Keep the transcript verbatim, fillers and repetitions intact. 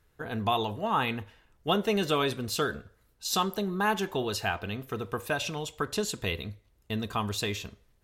and bottle of wine, one thing has always been certain. Something magical was happening for the professionals participating in the conversation.